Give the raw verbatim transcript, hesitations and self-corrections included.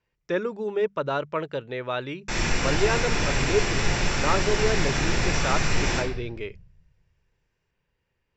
तेलुगु में पदार्पण करने वाली मलयालम अभिनेत्री नाज़रिया नज़ीम के साथ दिखाई देंगे।